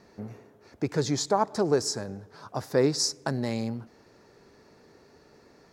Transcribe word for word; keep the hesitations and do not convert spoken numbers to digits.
because you stop to listen, a face, a name,